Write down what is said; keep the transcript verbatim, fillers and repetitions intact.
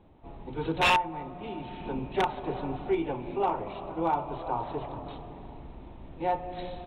It was a time when peace and justice and freedom flourished throughout the star systems. Yet